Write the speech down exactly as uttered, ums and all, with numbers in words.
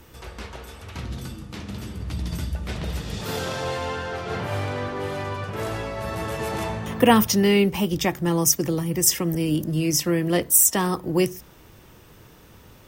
Good afternoon, Peggy Giacomellos with the latest from the newsroom. Let's start with